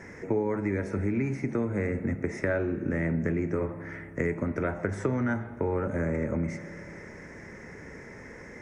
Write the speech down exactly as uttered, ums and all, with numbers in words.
por diversos ilícitos, en especial eh, delitos eh, contra las personas, por eh, homicidio.